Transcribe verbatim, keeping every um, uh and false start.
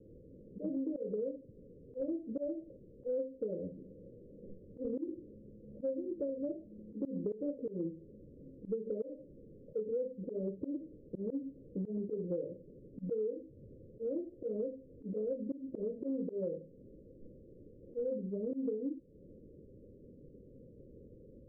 Invaders as well as terrorists. And heavy perhaps the better thing because it was dirty and wanted there. They as thought that the person there had warned them